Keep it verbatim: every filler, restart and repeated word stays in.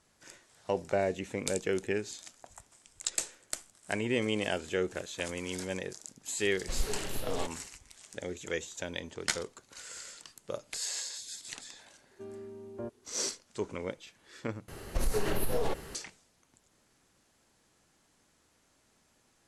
how bad you think their joke is. And he didn't mean it as a joke, actually. I mean, he meant it seriously. Um, then Ricky Gervais turned it into a joke. But talking of which,